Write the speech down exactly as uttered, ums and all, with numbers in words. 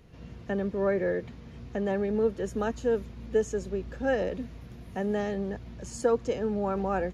and embroidered, and then removed as much of this as we could, and then soaked it in warm water